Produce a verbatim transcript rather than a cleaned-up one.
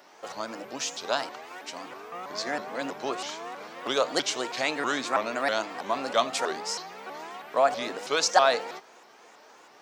I'm in the bush today, John, because we're in, we're in the bush. We got literally kangaroos running around among the gum trees. Right here, the first day